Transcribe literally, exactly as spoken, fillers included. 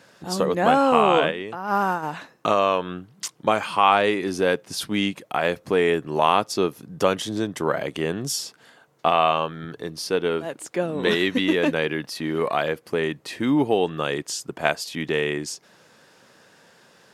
Let's oh, start with no. my high. Ah. Um, my high is that this week I have played lots of Dungeons and Dragons. Um, instead of Let's go. maybe a night or two, I have played two whole nights the past few days.